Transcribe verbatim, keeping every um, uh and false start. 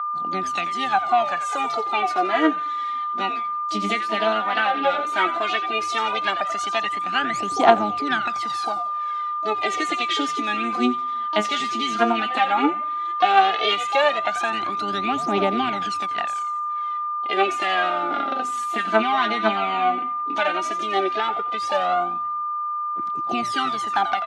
Donc, c'est-à-dire apprendre à s'entreprendre soi-même. Donc, tu disais tout à l'heure, voilà, c'est un projet conscient, oui, de l'impact sociétal, et cetera, mais c'est aussi avant tout l'impact sur soi. Donc, est-ce que c'est quelque chose qui me nourrit? Est-ce que j'utilise vraiment mes talents? euh, Et est-ce que les personnes autour de moi sont également à leur juste place? Et donc, c'est euh, vraiment aller dans, voilà, dans cette dynamique-là un peu plus euh, consciente de cet impact.